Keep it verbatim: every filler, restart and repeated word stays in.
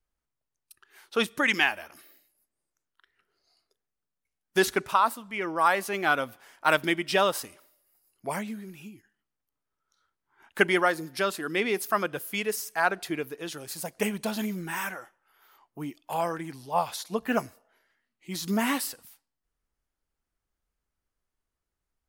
So he's pretty mad at him. This could possibly be arising out of, out of maybe jealousy. Why are you even here? Could be arising from jealousy, or maybe it's from a defeatist attitude of the Israelites. He's like, David, it doesn't even matter. We already lost. Look at him. He's massive.